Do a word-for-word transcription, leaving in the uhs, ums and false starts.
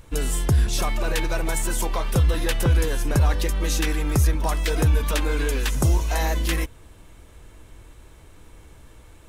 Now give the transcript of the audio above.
Şartlar el vermezse sokakta da yatarız. Merak etme şehrimizin parklarını tanırız. Vur eğer gerek